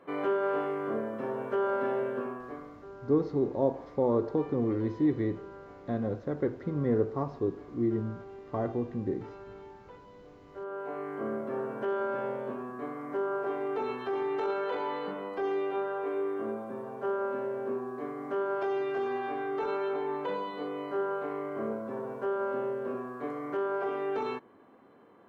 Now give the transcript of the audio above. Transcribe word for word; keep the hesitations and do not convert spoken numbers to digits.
Those who opt for a token will receive it and a separate PIN mailer password within five working days.